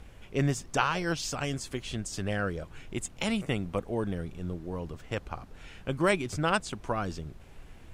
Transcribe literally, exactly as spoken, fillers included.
In this dire science fiction scenario, it's anything but ordinary in the world of hip-hop. Now, Greg, it's not surprising